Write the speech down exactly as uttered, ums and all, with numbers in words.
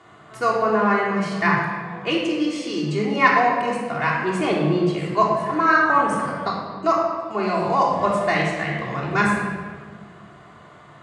行われました エイチディーシー ジュニアオーケストラにせんにじゅうごサマーコンサートの模様をお伝えしたいと思います。